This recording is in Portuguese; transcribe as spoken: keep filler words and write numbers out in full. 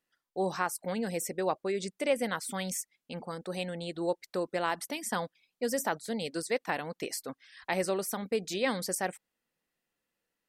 O rascunho recebeu o apoio de treze nações, enquanto o Reino Unido optou pela abstenção e os Estados Unidos vetaram o texto. A resolução pedia um cessar-fogo